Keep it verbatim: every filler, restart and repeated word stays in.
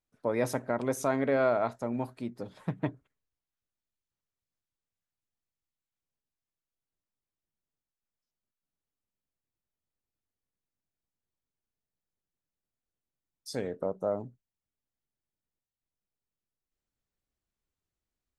Podía sacarle sangre a- hasta un mosquito. Sí, total.